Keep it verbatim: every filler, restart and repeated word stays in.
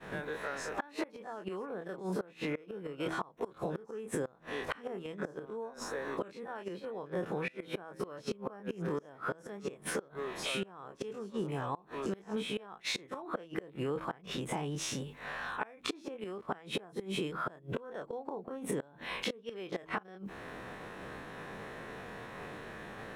当涉及到邮轮的工作时，又有一套不同的规则，它要严格得多。我知道有些我们的同事需要做新冠病毒的核酸检测，需要接种疫苗，因为他们需要始终和一个旅游团体在一起，而这些旅游团需要遵循很多的公共规则，这意味着他们